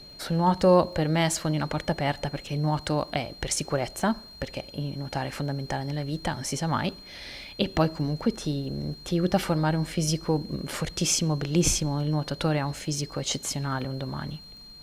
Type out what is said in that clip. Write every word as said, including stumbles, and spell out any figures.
Sul nuoto per me sfondi una porta aperta, perché il nuoto è per sicurezza, perché nuotare è fondamentale nella vita, non si sa mai, e poi comunque ti, ti aiuta a formare un fisico fortissimo, bellissimo. Il nuotatore ha un fisico eccezionale un domani.